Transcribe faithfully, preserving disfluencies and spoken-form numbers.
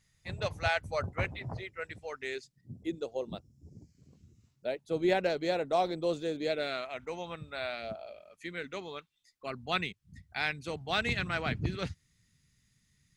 in the flat for twenty-three, twenty-four days in the whole month. Right? So we had a we had a dog in those days. We had a, a Doberman, uh, female Doberman called Bonnie. And so Bonnie and my wife, these were